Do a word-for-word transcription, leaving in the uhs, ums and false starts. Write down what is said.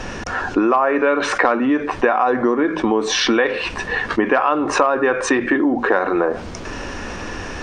Leider skaliert der Algorithmus schlecht mit der Anzahl der C P U-Kerne.